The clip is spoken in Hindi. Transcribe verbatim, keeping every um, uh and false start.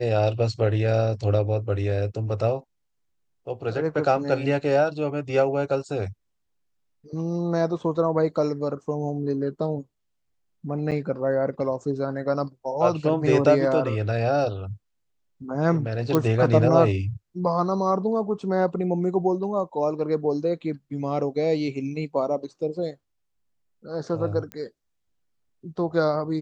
ए यार बस बढ़िया। थोड़ा बहुत बढ़िया है, तुम बताओ। तो अरे प्रोजेक्ट पे कुछ काम कर नहीं। लिया क्या यार, जो हमें दिया हुआ है कल से? हम्म, मैं तो सोच रहा हूँ भाई कल वर्क फ्रॉम होम ले लेता हूँ। मन नहीं कर रहा यार कल ऑफिस जाने का ना, वर्क बहुत फ्रॉम गर्मी हो देता रही है भी तो यार। नहीं है ना यार। मैं ये मैनेजर कुछ देगा नहीं ना खतरनाक भाई। बहाना मार दूंगा कुछ, मैं अपनी मम्मी को बोल दूंगा, कॉल करके बोल दे कि बीमार हो गया है, ये हिल नहीं पा रहा बिस्तर से, ऐसा ऐसा हाँ। करके। तो क्या अभी